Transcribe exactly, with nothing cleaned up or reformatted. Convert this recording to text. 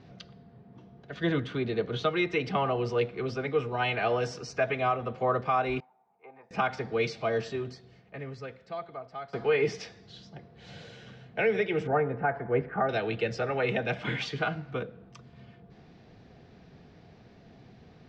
I forget who tweeted it, but somebody at Daytona was like, it was, I think it was Ryan Ellis stepping out of the porta potty in his toxic waste fire suit. And it was like, talk about toxic waste. It's just like, I don't even think he was running the toxic waste car that weekend, so I don't know why he had that fire suit on, but